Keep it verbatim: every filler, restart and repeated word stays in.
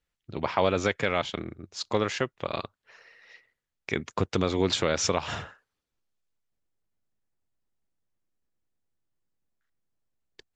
وبحاول اذاكر عشان سكولرشيب. كنت مشغول شويه الصراحه.